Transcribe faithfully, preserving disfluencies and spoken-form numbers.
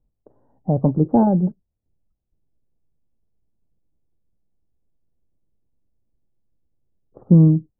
É complicado. Sim.